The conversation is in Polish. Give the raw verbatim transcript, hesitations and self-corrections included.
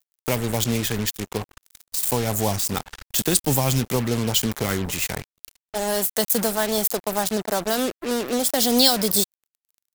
sprawy ważniejsze niż tylko swoja własna. Czy to jest poważny problem w naszym kraju dzisiaj? Zdecydowanie jest to poważny problem. Myślę, że nie od dziś.